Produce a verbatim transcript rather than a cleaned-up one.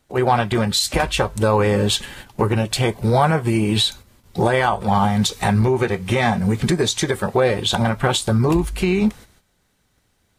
What we want to do in SketchUp, though, is we're going to take one of these layout lines and move it again. We can do this two different ways. I'm going to press the Move key,